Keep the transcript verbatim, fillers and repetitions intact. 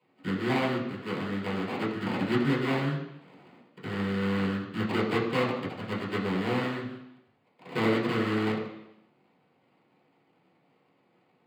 Nell'A I perché aveva la parte di Disneyland, la piazzetta è stata fatta da noi, poi